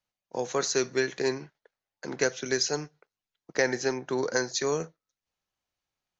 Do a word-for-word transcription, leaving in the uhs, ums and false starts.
offers a built-in encapsulation mechanism to ensure